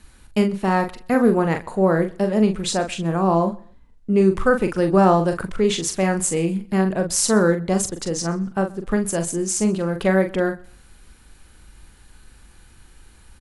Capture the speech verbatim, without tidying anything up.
In fact, everyone at court, of any perception at all, knew perfectly well the capricious fancy and absurd despotism of the princess's singular character.